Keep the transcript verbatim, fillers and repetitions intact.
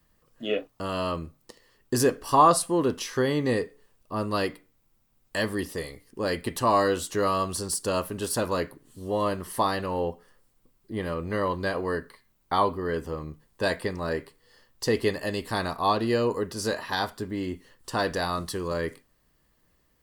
Yeah. Um, is it possible to train it on like everything, like guitars, drums, and stuff, and just have like one final, you know, neural network algorithm that can like take in any kind of audio, or does it have to be tied down to like